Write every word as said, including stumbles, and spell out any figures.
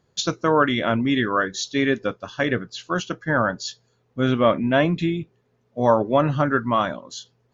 authority on meteorites stated that the height of its first appearance was about ninety or one hundred miles.